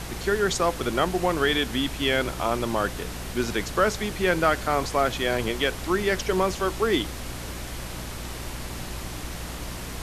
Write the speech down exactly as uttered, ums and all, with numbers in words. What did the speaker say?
Secure yourself with the number one rated V P N on the market. Visit express v p n dot com slash yang and get three extra months for free.